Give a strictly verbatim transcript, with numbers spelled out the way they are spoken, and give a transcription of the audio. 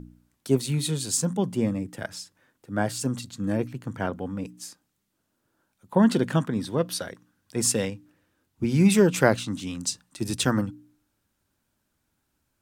gives users a simple D N A test to match them to genetically compatible mates. According to the company's website, they say, "We use your attraction genes to determine